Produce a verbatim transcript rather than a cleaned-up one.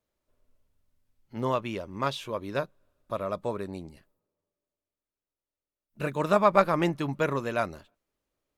No había más suavidad para la pobre niña. Recordaba vagamente un perro de lanas,